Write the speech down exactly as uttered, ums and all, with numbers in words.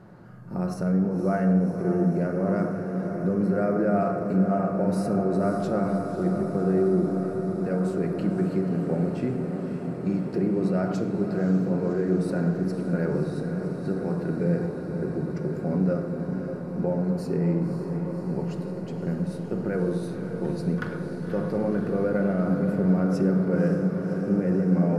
a samim odvajanjem od prvog januara Dom zdravlja ima osam vozača koji pripadaju deo su ekipe hitne pomoći i tri vozača koji trenutno obavljaju sanitetski prevoz za potrebe Republičkog fonda, bolnice i uopšte, znači prevoz bolesnika. Totalno neproverena informacija koja je u medijima